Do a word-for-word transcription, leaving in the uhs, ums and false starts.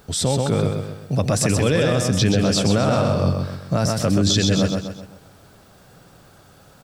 On sent qu'on va passer le relais, hein, cette génération-là, euh, ah, cette fameuse génération.